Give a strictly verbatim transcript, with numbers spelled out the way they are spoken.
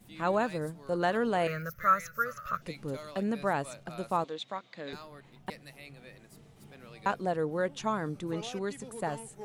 However, the letter lay in the prosperous pocketbook and the breast of the father's frock coat. That letter were a charm to ensure success.